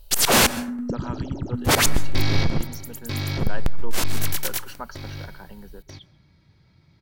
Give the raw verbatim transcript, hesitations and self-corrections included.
Saccharin wird in Medizin, Lebensmitteln, Leitprodukten als Geschmacksverstärker eingesetzt.